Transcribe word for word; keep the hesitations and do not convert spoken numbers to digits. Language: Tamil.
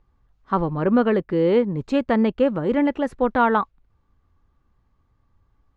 அவ மருமகளுக்கு நிச்சயத்தன்னைக்கே வைர நெக்லஸ் போட்டாளாம்.